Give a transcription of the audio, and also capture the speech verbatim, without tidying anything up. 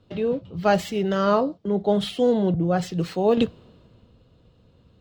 vacinal no consumo do ácido fólico.